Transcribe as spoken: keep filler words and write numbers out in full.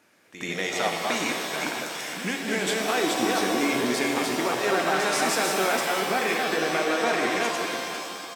Tiin ei saa piirtää. Nyt myös aikuisen ihmisen hankkivat elämänsä sisältöä värittelemällä väritystä.